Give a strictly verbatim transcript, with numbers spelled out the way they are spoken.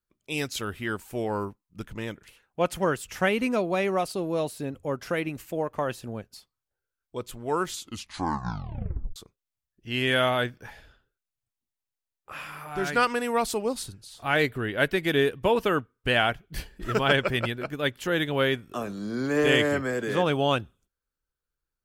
answer here for the Commanders. What's worse, trading away Russell Wilson or trading for Carson Wentz? What's worse is trading Wilson. Yeah, I, there's I, not many Russell Wilsons. I agree. I think it is. Both are bad, in my opinion. Like trading away unlimited. There's only one.